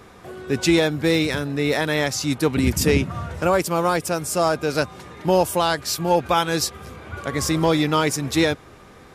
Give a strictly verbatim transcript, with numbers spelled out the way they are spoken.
the G M B and the N A S U W T. And away to my right hand side there's a, more flags, more banners. I can see more Unite and G M B.